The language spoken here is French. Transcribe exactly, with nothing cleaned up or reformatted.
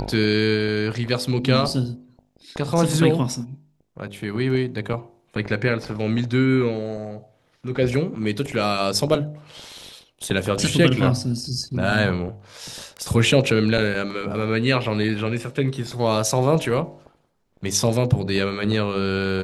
Euh, Reverse Non, Mocha, ça, ça faut quatre-vingt-dix pas y euros. croire, ça. Ouais, tu fais oui, oui, d'accord. Fait que la paire, elle se vend mille deux en occasion, mais toi, tu l'as à cent balles. C'est l'affaire du Ça, faut pas le siècle, croire, là. ça. ça, c'est- Bah ouais, bon. C'est trop chiant, tu vois, même là, à ma, à ma manière, j'en ai, j'en ai certaines qui sont à cent vingt, tu vois. Mais cent vingt pour des, à ma manière, euh,